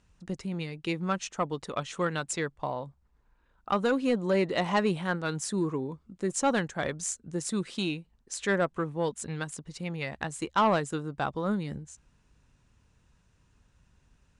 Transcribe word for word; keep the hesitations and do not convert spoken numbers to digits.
Mesopotamia gave much trouble to Ashur-natsir-pal. Although he had laid a heavy hand on Suru, the southern tribes, the Suhi, stirred up revolts in Mesopotamia as the allies of the Babylonians.